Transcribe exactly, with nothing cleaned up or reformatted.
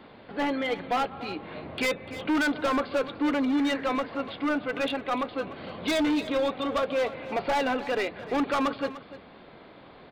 जहन में एक बात थी कि स्टूडेंट्स का मकसद, स्टूडेंट यूनियन का मकसद, स्टूडेंट फेडरेशन का मकसद ये नहीं कि वो तुलबा के मसाइल हल करे, उनका मकसद